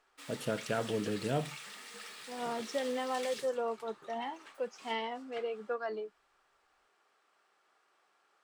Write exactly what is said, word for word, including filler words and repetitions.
अच्छा, क्या बोल रहे थे आप? अ, जलने वाले जो लोग होते हैं, कुछ हैं मेरे एक दो कलीग।